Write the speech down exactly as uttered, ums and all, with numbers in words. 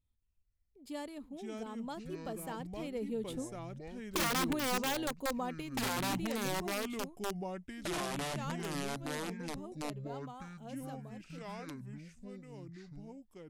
જ્યારે હું ગામમાંથી પસાર થઈ રહ્યો છું, ત્યારે હું એવા લોકો માટે દિલગીરી અનુભવું છું જેઓ વિશાળ વિશ્વનો અનુભવ કરવામાં અસમર્થ છે.